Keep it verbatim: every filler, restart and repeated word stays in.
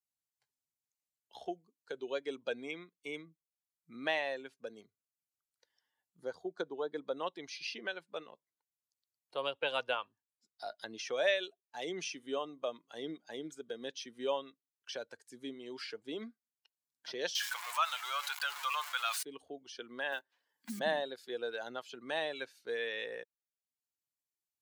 חוג כדורגל בנים עם מאה אלף בנים, וחוג כדורגל בנות עם שישים אלף בנות. אתה אומר פר אדם. אני שואל, האם שוויון, האם, האם זה באמת שוויון כשהתקציבים יהיו שווים? כשיש כמובן עלויות יותר גדולות בלהפעיל חוג של מאה אלף ילד, ענף של מאה אלף